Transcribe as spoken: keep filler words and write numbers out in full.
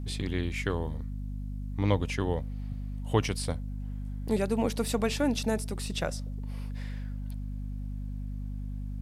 или еще много чего хочется? Ну, я думаю, что все большое начинается только сейчас.